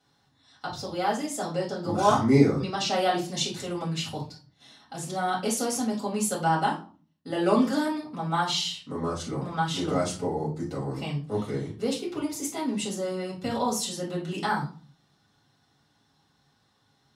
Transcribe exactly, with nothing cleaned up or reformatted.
הפסוריאזיס הרבה יותר גרוע ממה שהיה לפני שהתחילו במשחות. אז ל-אס או אס המקומי סבבה, ללונגרן ממש ממש לא. ממש לא. נדרש פה פתרון. כן. אוקיי. ויש טיפולים סיסטמיים שזה פר אוס, שזה בבליעה.